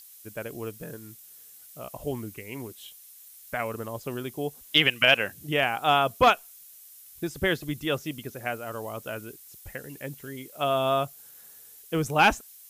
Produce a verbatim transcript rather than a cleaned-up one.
that it would have been uh, a whole new game, which that would have been also really cool. Even better. Yeah, uh, but this appears to be D L C because it has Outer Wilds as its parent entry. Uh, it was last